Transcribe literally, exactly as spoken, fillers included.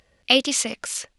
eighty-six.